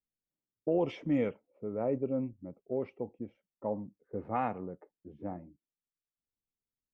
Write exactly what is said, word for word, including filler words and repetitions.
Oorsmeer verwijderen met oorstokjes kan gevaarlijk zijn.